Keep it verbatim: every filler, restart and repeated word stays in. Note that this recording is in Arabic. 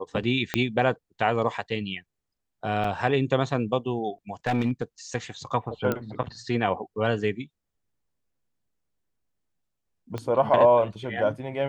فدي في بلد كنت عايز اروحها تاني يعني. آه، هل انت مثلا برضو مهتم ان انت تستكشف ثقافه عشان ثقافه الصين او بلد زي دي؟ بصراحة بلد اه انت آسيا يعني؟ شجعتني جامد.